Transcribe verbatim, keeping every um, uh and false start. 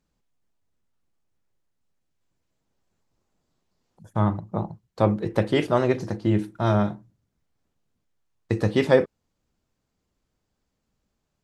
فاهمك اه. طب التكييف، لو انا جبت تكييف آه التكييف هيبقى